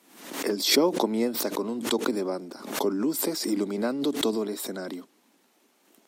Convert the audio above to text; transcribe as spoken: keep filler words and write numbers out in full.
El show comienza con un toque de banda, con luces iluminando todo el escenario.